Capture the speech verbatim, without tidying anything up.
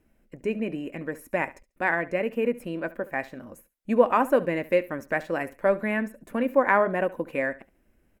dignity, and respect by our dedicated team of professionals. You will also benefit from specialized programs, twenty-four hour medical care,